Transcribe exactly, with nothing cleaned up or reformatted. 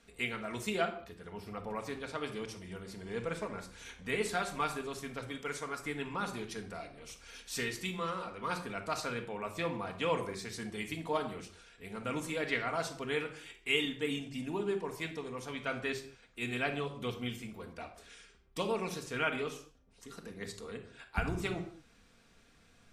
En Andalucía, que tenemos una población, ya sabes, de ocho millones y medio de personas, de esas, más de doscientas mil personas tienen más de ochenta años. Se estima, además, que la tasa de población mayor de sesenta y cinco años en Andalucía llegará a suponer el veintinueve por ciento de los habitantes en el año dos mil cincuenta. Todos los escenarios, fíjate en esto, ¿eh? anuncian